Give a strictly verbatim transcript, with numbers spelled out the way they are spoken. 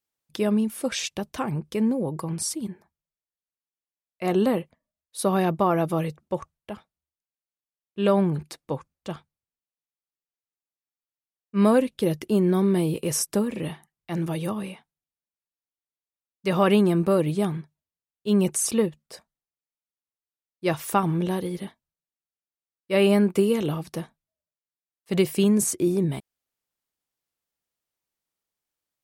jag min första tanke någonsin. Eller så har jag bara varit borta. Långt borta. Mörkret inom mig är större än vad jag är. Det har ingen början, inget slut. Jag famlar i det. Jag är en del av det, för det finns i mig.